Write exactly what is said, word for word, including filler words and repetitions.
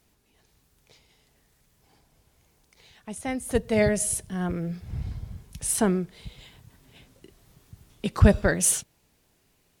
I sense that there's um, some equippers